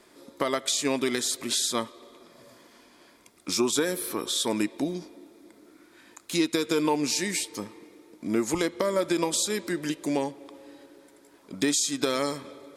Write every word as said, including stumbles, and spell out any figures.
par l'action de l'Esprit Saint. Joseph, son époux, qui était un homme juste, ne voulait pas la dénoncer publiquement, décida